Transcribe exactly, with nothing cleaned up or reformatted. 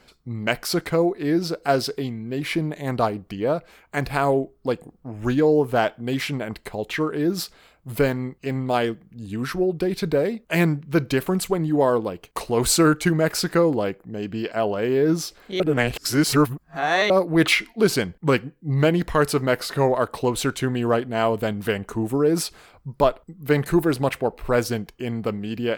Mexico is as a nation and idea, and how, like, real that nation and culture is, than in my usual day-to-day. And the difference when you are, like, closer to Mexico, like maybe L A is, hey. uh, which, listen, like, many parts of Mexico are closer to me right now than Vancouver is, but Vancouver is much more present in the media